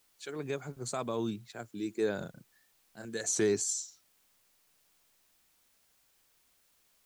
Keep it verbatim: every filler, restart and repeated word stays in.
شكلك جايب حاجة صعبة أوي، مش عارف ليه كده. عندي إحساس.